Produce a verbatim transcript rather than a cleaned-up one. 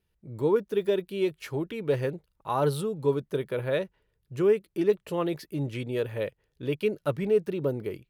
गोवित्रिकर की एक छोटी बहन आरज़ू गोवित्रिकर है, जो एक इलेक्ट्रॉनिक्स इंजीनियर है लेकिन अभिनेत्री बन गई।